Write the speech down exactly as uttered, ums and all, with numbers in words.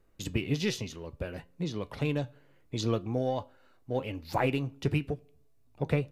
It, to be, it just needs to look better. It needs to look cleaner. It needs to look more, more inviting to people. Okay?